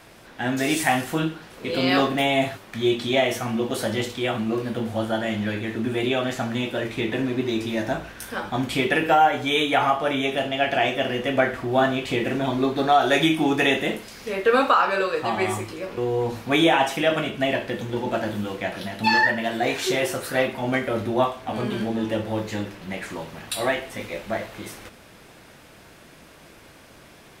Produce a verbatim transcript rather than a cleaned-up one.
I am very thankful कि तुम लोग ने ये किया, ऐसा हम लोग को सजेस्ट किया, हम लोग ने तो बहुत ज़्यादा एंजॉय किया। टू बी वेरी ऑनेस्ट, हमने कल थिएटर में भी देख लिया था। हाँ। हम थिएटर का ये यहाँ पर ये करने का ट्राई कर रहे थे बट हुआ नहीं। थिएटर में हम लोग तो ना अलग ही कूद रहे थे, थिएटर में पागल हो गए थे बेसिकली। तो वही आज के लिए अपन इतना ही रखते हैं। तुम लोग को पता है तुम लोग क्या करना है, तुम लोग करने का लाइक शेयर सब्सक्राइब कॉमेंट और दुआ। अपन तुमको मिलते हैं बहुत जल्द नेक्स्ट व्लॉग में। Alright, take care, bye, piece.